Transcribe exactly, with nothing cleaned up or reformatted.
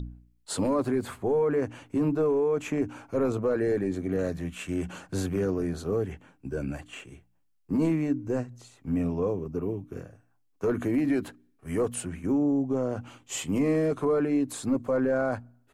Смотрит в поле, инда очи разболелись глядячи с белой зори до ночи. Не видать милого друга, только видит, вьется вьюга, снег валится на поля,